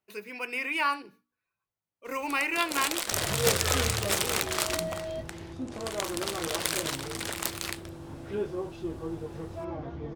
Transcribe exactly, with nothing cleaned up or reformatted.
หนังสือพิมพ์วันนี้หรือยังรู้ไหมเรื่องนั้น그래서 혹시 거기서 그렇게